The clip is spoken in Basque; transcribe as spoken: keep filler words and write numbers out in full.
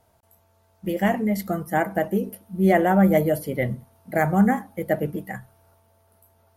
Bigarren ezkontza hartatik bi alaba jaio ziren, Ramona eta Pepita.